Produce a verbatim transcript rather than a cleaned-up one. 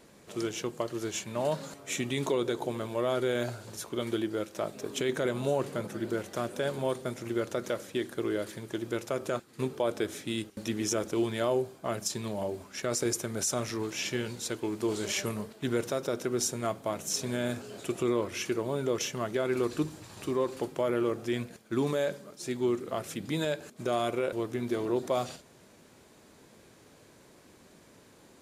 patruzeci și opt patruzeci și nouă și dincolo de comemorare discutăm de libertate. Cei care mor pentru libertate, mor pentru libertatea fiecăruia, fiindcă libertatea nu poate fi divizată. Unii au, alții nu au. Și asta este mesajul și în secolul douăzeci și unu. Libertatea trebuie să ne aparține tuturor, și românilor, și maghiarilor, tuturor popoarelor din lume. Sigur, ar fi bine, dar vorbim de Europa.